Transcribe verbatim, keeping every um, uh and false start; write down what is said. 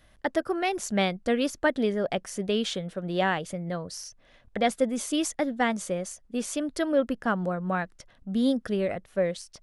At the commencement, there is but little exudation from the eyes and nose, but as the disease advances, this symptom will become more marked, being clear at first,